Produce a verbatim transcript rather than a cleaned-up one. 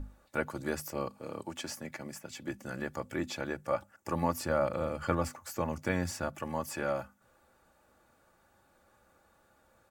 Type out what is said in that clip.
preko dvjesto uh, učesnika. Mislim da će biti jedna lijepa priča, lijepa promocija uh, hrvatskog stolnog tenisa, promocija